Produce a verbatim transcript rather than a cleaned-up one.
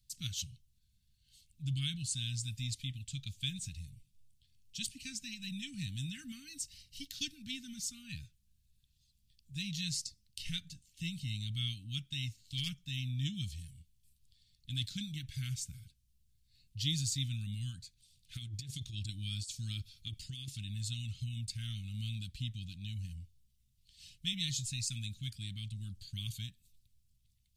special. The Bible says that these people took offense at him just because they, they knew him. In their minds, he couldn't be the Messiah. They just kept thinking about what they thought they knew of him, and they couldn't get past that. Jesus even remarked how difficult it was for a, a prophet in his own hometown among the people that knew him. Maybe I should say something quickly about the word prophet.